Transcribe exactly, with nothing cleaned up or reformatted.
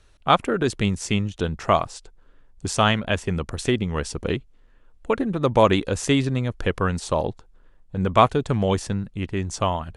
After it has been singed and trussed, the same as in the preceding recipe, put into the body a seasoning of pepper and salt, and the butter to moisten it inside.